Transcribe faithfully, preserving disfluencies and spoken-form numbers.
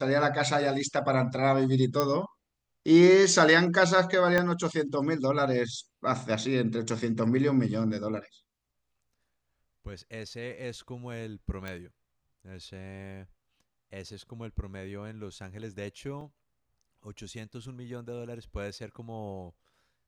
salía la casa ya lista para entrar a vivir y todo. Y salían casas que valían ochocientos mil dólares, hace así, entre ochocientos mil y un millón de dólares. Pues ese es como el promedio. Ese, ese es como el promedio en Los Ángeles. De hecho, ochocientos un millón de dólares puede ser como